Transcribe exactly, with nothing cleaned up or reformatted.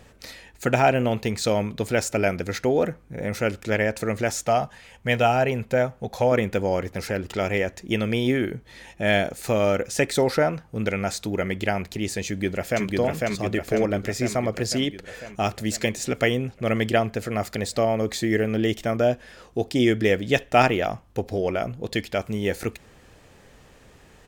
För det här är någonting som de flesta länder förstår, en självklarhet för de flesta, men det är inte och har inte varit en självklarhet inom E U. För sex år sedan, under den här stora migrantkrisen tjugohundrafemton, så hade Polen precis samma princip, att vi ska inte släppa in några migranter från Afghanistan och Syrien och liknande, och E U blev jättearga på Polen och tyckte att ni är frukt